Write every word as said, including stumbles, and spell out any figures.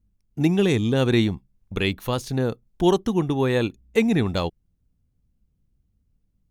നിങ്ങളെ എല്ലാവരെയും ബ്രേക്ക്ഫാസ്റ്റിന് പുറത്ത് കൊണ്ടുപോയാൽ എങ്ങനെയുണ്ടാവും?